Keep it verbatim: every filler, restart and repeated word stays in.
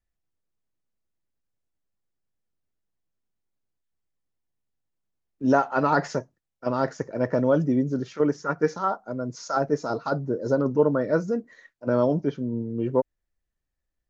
لا انا عكسك. انا عكسك، انا كان والدي بينزل الشغل الساعه تسعة، انا الساعه تسعة لحد اذان الظهر ما يأذن انا ما قمتش، مش